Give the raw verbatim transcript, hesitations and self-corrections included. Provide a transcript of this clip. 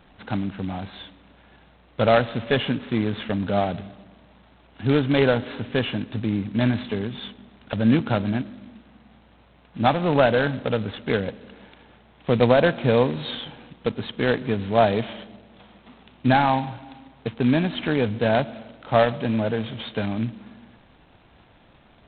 is coming from us, but our sufficiency is from God, who has made us sufficient to be ministers of a new covenant, not of the letter, but of the Spirit. For the letter kills, but the Spirit gives life. Now, if the ministry of death, carved in letters of stone,